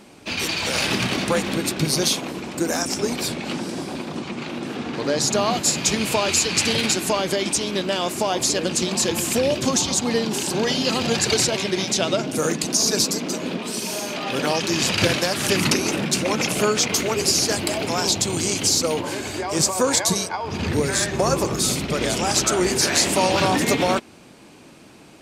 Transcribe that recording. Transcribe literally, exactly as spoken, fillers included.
in the break pitch position. Good athlete. Well, their starts, two five sixteens, a five eighteen, and now a five seventeen. So four pushes within three hundredths of a second of each other. Very consistent. Rinaldi's been that fifteenth, twenty-first, twenty-second last two heats. So his first heat was marvelous, but his last two heats he's fallen off the mark.